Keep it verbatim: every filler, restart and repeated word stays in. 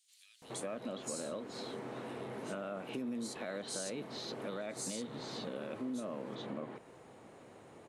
God knows what else. Uh, human parasites, arachnids, uh, who knows?